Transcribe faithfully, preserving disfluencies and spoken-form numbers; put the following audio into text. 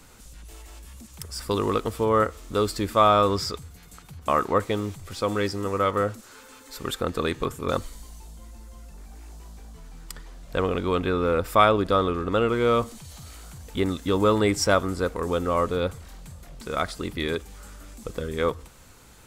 That's the folder we're looking for. Those two files aren't working for some reason or whatever, so we're just going to delete both of them. Then we're going to go into the file we downloaded a minute ago. You, you will need seven zip or WinRAR to, to actually view it, but there you go.